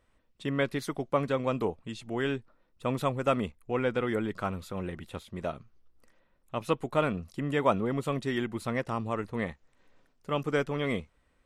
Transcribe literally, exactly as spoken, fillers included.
짐 매티스 국방장관도 이십오일 정상회담이 원래대로 열릴 가능성을 내비쳤습니다. 앞서 북한은 김계관 외무성 제일 부상의 담화를 통해 트럼프 대통령이